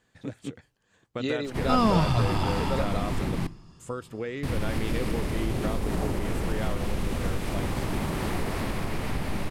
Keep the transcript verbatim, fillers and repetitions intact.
But yeah, that's got oh. got off in the first wave, and I mean, it will be probably will be a three-hour window there.